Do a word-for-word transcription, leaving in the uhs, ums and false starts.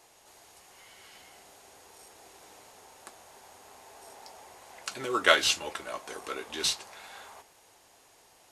And there were guys smoking out there, but it just,